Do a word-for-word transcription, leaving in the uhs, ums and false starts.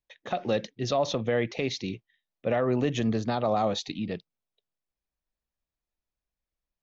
Cutlet is also very tasty, but our religion does not allow us to eat it.